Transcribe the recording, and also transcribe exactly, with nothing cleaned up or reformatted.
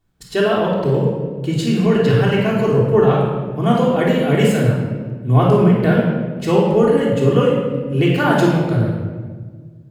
ᱪᱟᱞᱟᱜ ᱚᱠᱛᱚ ᱠᱤᱪᱷᱤ ᱦᱚᱲ ᱡᱟᱦᱟᱸ ᱞᱮᱠᱟ ᱠᱚ ᱨᱚᱯᱚᱲᱟ ᱚᱱᱟ ᱫᱚ ᱟᱹᱰᱤ ᱟᱹᱲᱤᱥ ᱟᱱᱟᱜ ᱾ ᱱᱚᱶᱟ ᱫᱚ ᱢᱤᱫᱴᱟᱝ ᱪᱚᱠᱵᱳᱨᱰ ᱨᱮ ᱡᱚᱞᱚᱭ ᱞᱮᱠᱟ ᱟᱸᱡᱚᱢᱚᱜ ᱠᱟᱱᱟ ᱾